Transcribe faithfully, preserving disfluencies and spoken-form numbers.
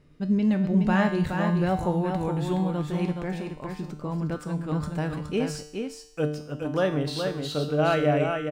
met minder bombarie gewoon wel gehoord worden zonder dat de hele pers op af te komen dat er een kroongetuige is. Het, het probleem is, zodra jij